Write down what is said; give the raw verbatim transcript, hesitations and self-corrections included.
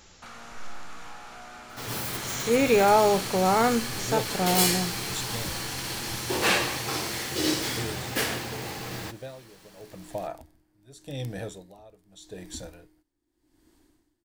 сериал клан Сопрано. The value of an open file. This game has a lot of mistakes in it.